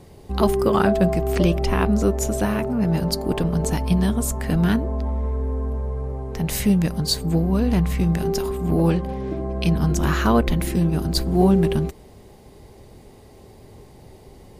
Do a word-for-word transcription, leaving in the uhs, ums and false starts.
aufgeräumt und gepflegt haben sozusagen, wenn wir uns gut um unser Inneres kümmern, dann fühlen wir uns wohl, dann fühlen wir uns auch wohl in unserer Haut, dann fühlen wir uns wohl mit uns.